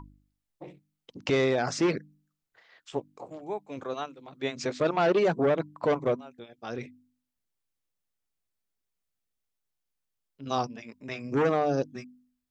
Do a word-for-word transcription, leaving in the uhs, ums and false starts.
que así fu- jugó con Ronaldo más bien. Se fue al Madrid a jugar con Ronaldo en el Madrid. No, ni- ninguno de,